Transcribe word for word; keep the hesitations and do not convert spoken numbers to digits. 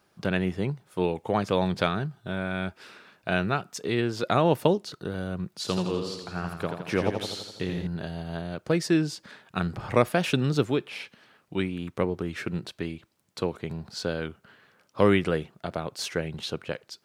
done anything for quite a long time. Uh, and that is our fault. Um, some of us have got jobs in uh, places and professions of which we probably shouldn't be talking so hurriedly about strange subjects.